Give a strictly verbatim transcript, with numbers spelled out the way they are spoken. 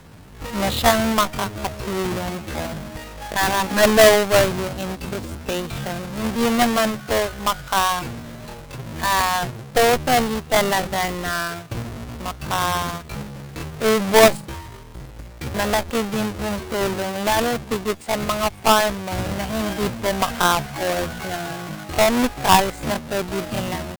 na siyang makakatulong po para ma-lower yung incrustation. Hindi naman po maka uh, totally talaga na maka-ubos. Malaki din pong tulong, lalo tigit sa mga farmer na hindi po maka-afford ng chemicals na pwede nilang